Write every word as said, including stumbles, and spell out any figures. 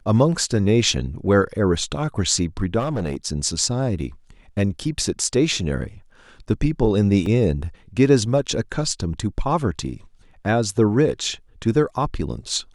Amongst a nation where aristocracy predominates in society and keeps it stationary, the people in the end get as much accustomed to poverty as the rich to their opulence.